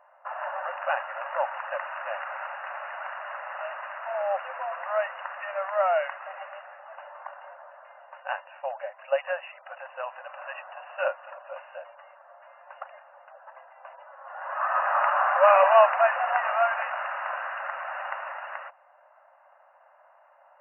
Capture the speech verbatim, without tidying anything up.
It's back in a rock, seven percent. Four breaks in a row. And four games later, she put herself in a position to serve for the first set. Well, well played, Simone.